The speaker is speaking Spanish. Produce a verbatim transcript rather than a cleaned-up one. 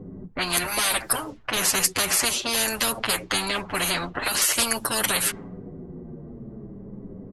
en el marco que se está exigiendo que tengan, por ejemplo, cinco referencias.